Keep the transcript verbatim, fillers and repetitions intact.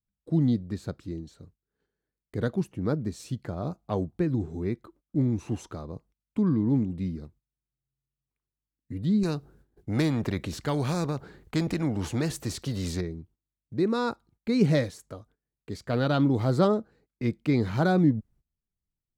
cunyit de sapienza, qu'era acostumat de sicar au pè do hoec on soscava tot lo long do dia. Udia, mentre qu'iscauhava, qu'entenon los mestes qui disen «Demà qu'ei hesta, qu'escanaram lo hasan e qu'en haram